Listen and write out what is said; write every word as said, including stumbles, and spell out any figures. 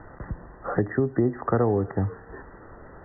хочу петь в караоке